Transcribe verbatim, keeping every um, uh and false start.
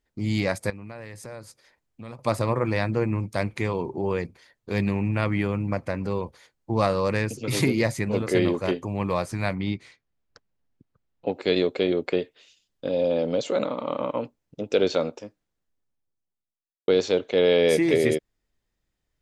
Y hasta en una de esas nos las pasamos roleando en un tanque o, o en, en un avión matando jugadores Otra gente. y Ok, haciéndolos ok, enojar como lo hacen a mí. ok, ok, ok. Eh, me suena interesante. Puede ser que Sí, sí, te